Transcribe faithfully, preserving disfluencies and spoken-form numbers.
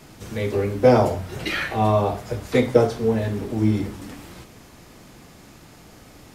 neighboring bell. Uh, I think that's when we